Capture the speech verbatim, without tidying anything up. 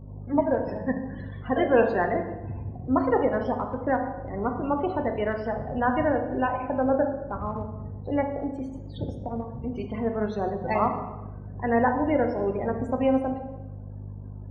ما برجع حدا بيرجع لك؟ ما حدا بيرجع على فكرة، يعني ما في ما في حدا بيرجع، نادرا تلاقي حدا ما درس التعامل بقول لك انت شو استعمال؟ انت حدا بيرجع لك؟ اه انا لا مو بيرجعوا لي، انا في صبيه مثلا